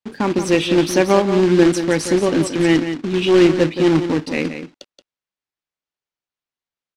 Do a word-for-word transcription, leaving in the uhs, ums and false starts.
composition of several movements for a single instrument, usually the pianoforte.